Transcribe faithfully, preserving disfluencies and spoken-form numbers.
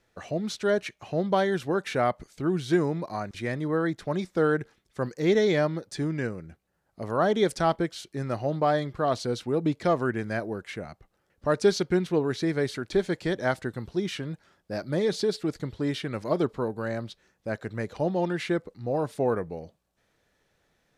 Homestretch Homebuyers Workshop through Zoom on January twenty-third from eight a m to noon. A variety of topics in the home buying process will be covered in that workshop. Participants will receive a certificate after completion that may assist with completion of other programs that could make home ownership more affordable.